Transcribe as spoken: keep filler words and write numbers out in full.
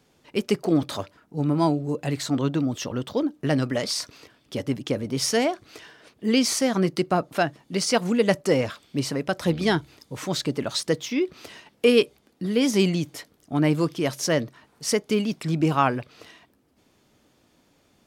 était contre, au moment où Alexandre deux monte sur le trône, la noblesse, qui, a des, qui avait des serfs. Les serfs n'étaient pas... Enfin, les serfs voulaient la terre, mais ils ne savaient pas très bien, au fond, ce qu'était leur statut. Et les élites, on a évoqué Herzen, cette élite libérale,